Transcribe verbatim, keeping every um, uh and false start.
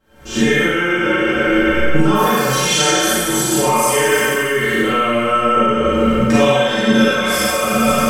Nawet dzisiaj są sytuacje, w których